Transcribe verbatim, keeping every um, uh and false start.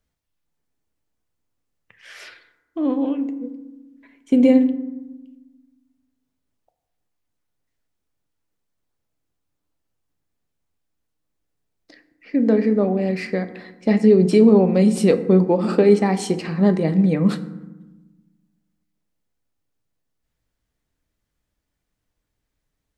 哦，今天是的，是的，我也是。下次有机会我们一起回国喝一下喜茶的联名。